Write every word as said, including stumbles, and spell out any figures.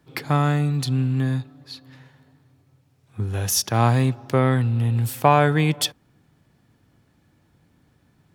kindness, lest I burn in fiery